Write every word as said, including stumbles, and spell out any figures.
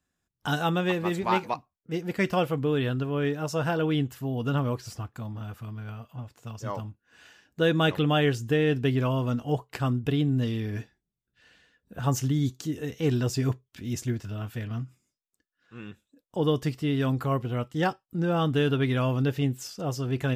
Ja, men vi, vi, vi, vi, vi, vi kan ju ta det från början. Det var ju, alltså Halloween två, den har vi också snackat om här för mig. Vi har haft ett avsnitt ja. om. Då är Michael ja. Myers död, begraven och han brinner ju. Hans lik eldas ju upp i slutet av den här filmen. Mm. Och då tyckte ju John Carpenter att ja, nu är han död och begraven. Det finns, alltså vi kan